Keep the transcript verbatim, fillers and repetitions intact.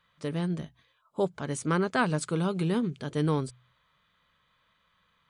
återvände hoppades man att alla skulle ha glömt att det någonsin